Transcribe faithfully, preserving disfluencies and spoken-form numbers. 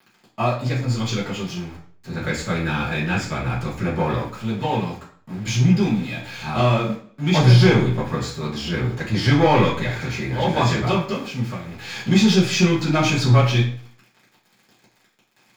A jak nazywa się lekarz odżywu? To taka jest fajna nazwa na to, flebolog. Flebolog. Brzmi dumnie. A, myślę, odżyły po prostu, odżyły. Taki żyłolog, jak to się nazywa. O właśnie, to, to brzmi fajnie. Myślę, że wśród naszych słuchaczy